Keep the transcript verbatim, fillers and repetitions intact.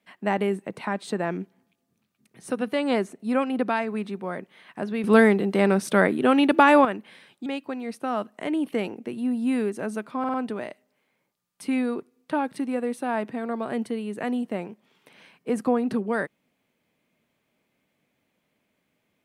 that is attached to them. So the thing is, you don't need to buy a Ouija board. As we've learned in Dano's story, you don't need to buy one. You make one yourself. Anything that you use as a conduit to talk to the other side, paranormal entities, anything, is going to work.